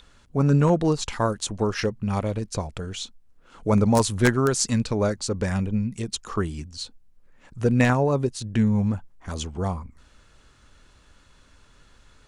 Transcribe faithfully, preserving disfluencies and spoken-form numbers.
When the noblest hearts worship not at its altars, when the most vigorous intellects abandon its creeds, the knell of its doom has rung.